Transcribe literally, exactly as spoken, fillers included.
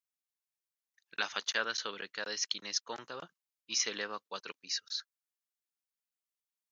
La fachada sobre cada esquina es cóncava y se eleva cuatro pisos.